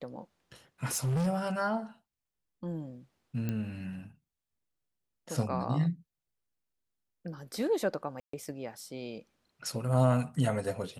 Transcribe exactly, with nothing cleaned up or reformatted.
って思あ、それはな。う。うん。うん。そうとか、ね。まあ住所とかも言い過ぎやし、それはやめてほし